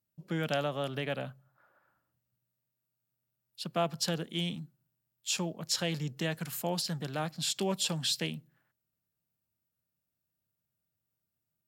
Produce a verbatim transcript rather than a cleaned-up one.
bøger, der allerede ligger der. Så bare på tallet en, to og tre lige der, kan du forestille dig, at der bliver lagt en stor, tung sten.